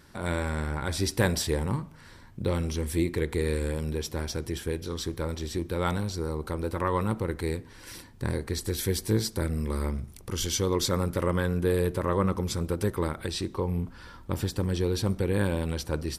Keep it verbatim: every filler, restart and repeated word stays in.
eh, assistència, no? Doncs, en fi, crec que hem d'estar satisfets els ciutadans i ciutadanes del Camp de Tarragona perquè aquestes festes, tant la processó del Sant Enterrament de Tarragona com Santa Tecla, així com la Festa Major de Sant Pere, han estat